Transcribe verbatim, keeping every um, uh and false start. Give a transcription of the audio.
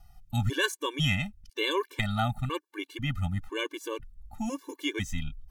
অভিলাষ টমীয়ে তেওঁৰ খেলনাওখনত পৃথিৱী ভ্ৰমি ফুৰাৰ পিছত খুব সুখী হৈছিল।